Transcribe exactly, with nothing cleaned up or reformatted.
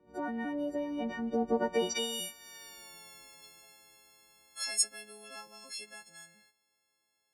ใครจะไปรู้เราว่าเขาคิดแบบนั้น